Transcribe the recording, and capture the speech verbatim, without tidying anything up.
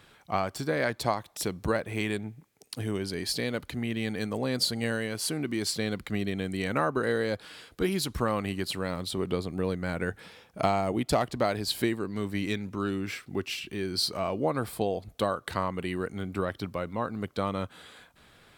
Uh, today I talked to Brett Hayden, who is a stand-up comedian in the Lansing area, soon to be a stand-up comedian in the Ann Arbor area, but he's a pro and he gets around, so it doesn't really matter. Uh, we talked about his favorite movie, In Bruges, which is a wonderful dark comedy written and directed by Martin McDonagh.